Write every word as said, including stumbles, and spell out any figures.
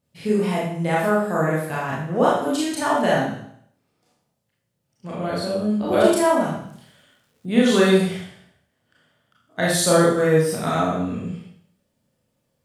who had never heard of God, what would you tell them? What would I tell them? What well, would you tell them? Usually, I start with, um,